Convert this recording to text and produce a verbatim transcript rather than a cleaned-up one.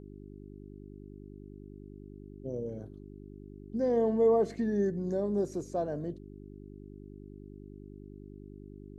É. Não, eu acho que não necessariamente